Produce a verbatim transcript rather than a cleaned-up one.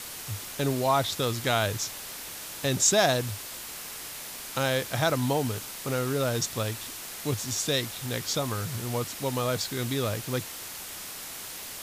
and watched those guys and said, I, I had a moment when I realized, like, what's at stake next summer and what's what my life's going to be like. Like,